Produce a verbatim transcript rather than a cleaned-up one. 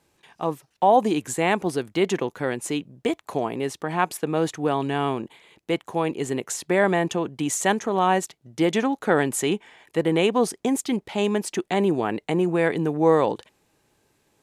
Of all the examples of digital currency, Bitcoin is perhaps the most well-known. Bitcoin is an experimental, decentralized digital currency that enables instant payments to anyone, anywhere in the world.